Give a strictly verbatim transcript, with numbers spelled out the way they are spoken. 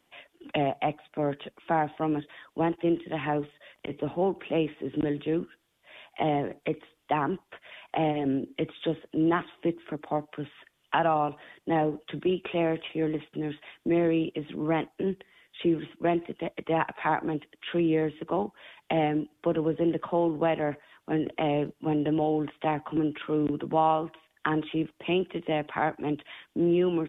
uh, expert, far from it, went into the house. It, the whole place is mildew. Uh, it's damp. Um, it's just not fit for purpose at all. Now, to be clear to your listeners, Mary is renting. She was rented the, the apartment three years ago, um, but it was in the cold weather when uh, when the mould started coming through the walls, and she painted the apartment numerous